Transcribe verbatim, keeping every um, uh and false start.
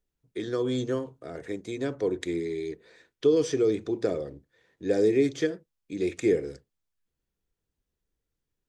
Él no vino a Argentina porque todos se lo disputaban, la derecha y la izquierda.